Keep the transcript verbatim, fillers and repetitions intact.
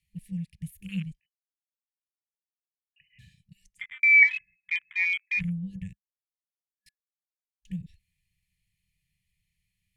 och folk beskrivit råd.